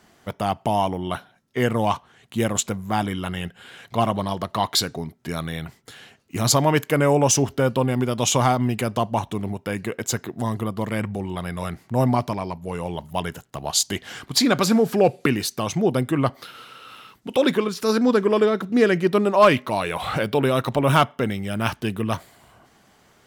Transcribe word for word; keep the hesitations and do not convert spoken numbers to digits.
vetää paalulle eroa kierrosten välillä, niin Carbonalta kaksi sekuntia, niin ihan sama mitkä ne olosuhteet on ja mitä tuossa on hämminkin tapahtunut, mutta ei, et se vaan kyllä tuon Red Bullilla niin noin, noin matalalla voi olla valitettavasti. Mutta siinäpä se mun floppilistaus, muuten kyllä, mutta oli kyllä, sitä, muuten kyllä oli aika mielenkiintoinen aikaa jo, että oli aika paljon happeningia, nähtiin kyllä